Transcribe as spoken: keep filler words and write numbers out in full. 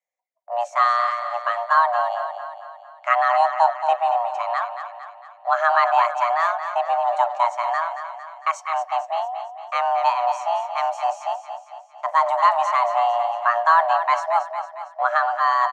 bisa dipantau di kanal YouTube T V Limi Channel, Muhammadiyah Channel, T V Limi Jogja Channel, S M T V, M D M C, M C C, serta juga bisa dipantau di Facebook Muhammad